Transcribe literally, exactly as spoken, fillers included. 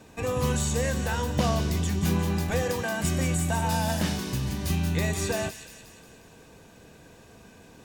Scenda un po' più giù per una svista che c'è.